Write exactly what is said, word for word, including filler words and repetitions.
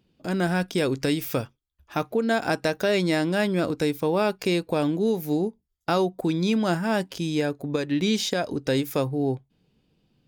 ana haki ya utaifa. Hakuna atakayenyang'anywa utaifa wake kwa nguvu au kunyimwa haki ya kubadilisha utaifa huo.